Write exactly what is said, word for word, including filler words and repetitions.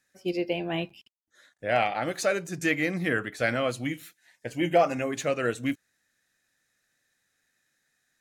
with you today, Mike. Yeah, I'm excited to dig in here because I know as we've as we've gotten to know each other, as we've